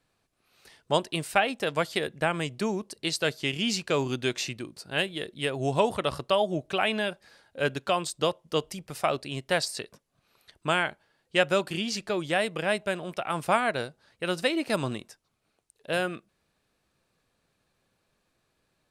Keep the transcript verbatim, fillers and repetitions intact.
Want in feite wat je daarmee doet, is dat je risicoreductie doet. Hè? Je, je, hoe hoger dat getal, hoe kleiner uh, de kans dat dat type fout in je test zit. Maar ja, welk risico jij bereid bent om te aanvaarden, ja, dat weet ik helemaal niet. Um,